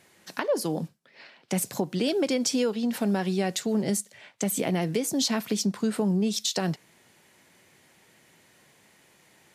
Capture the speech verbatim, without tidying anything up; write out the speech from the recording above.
alle so. Das Problem mit den Theorien von Maria Thun ist, dass sie einer wissenschaftlichen Prüfung nicht stand.